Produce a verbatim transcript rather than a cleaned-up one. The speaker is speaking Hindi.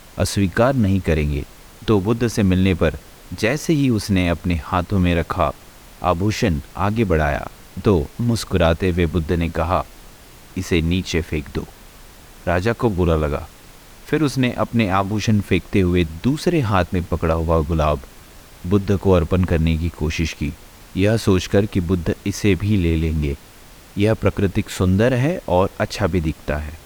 अस्वीकार नहीं करेंगे। तो बुद्ध से मिलने पर जैसे ही उसने अपने हाथों में रखा आभूषण आगे बढ़ाया तो मुस्कुराते हुए बुद्ध ने कहा, इसे नीचे फेंक दो। राजा को बुरा लगा। फिर उसने अपने आभूषण फेंकते हुए दूसरे हाथ में पकड़ा हुआ गुलाब बुद्ध को अर्पण करने की कोशिश की, यह सोचकर कि बुद्ध इसे भी ले लेंगे। यह प्राकृतिक सुंदर है और अच्छा भी दिखता है।